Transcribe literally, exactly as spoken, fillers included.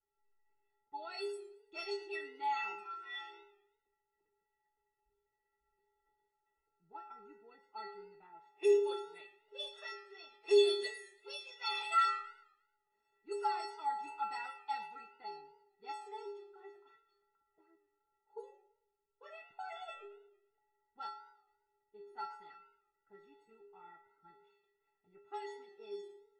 Boys, get in here now! What are you boys arguing about? He pushed me! He tripped me! He did this! He did that! Enough! You guys argue about everything. Yesterday, you guys argued about who would he put in? Well, it stops now, because you two are punished. And your punishment is